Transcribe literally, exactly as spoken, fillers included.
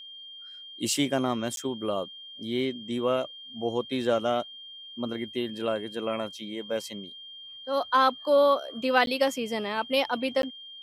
इसी का नाम है शुभ लाभ। ये दीवा बहुत ही ज़्यादा मतलब कि तेल जला के जलाना चाहिए, वैसे नहीं। तो आपको दिवाली का सीज़न है, आपने अभी तक